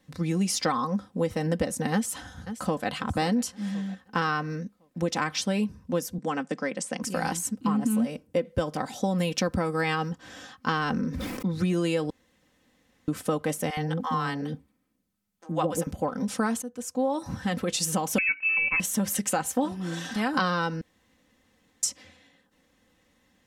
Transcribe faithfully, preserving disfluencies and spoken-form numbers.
really strong within the business. COVID happened, COVID. Um, which actually was one of the greatest things for yeah. us, honestly. Mm-hmm. It built our whole nature program, um, really to focus in on what was important for us at the school, and which is also so successful. Mm-hmm. Yeah. Um,